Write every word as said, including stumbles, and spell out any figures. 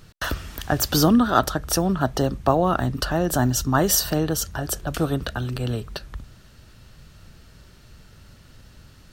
Als besondere Attraktion hat der Bauer einen Teil seines Maisfeldes als Labyrinth angelegt.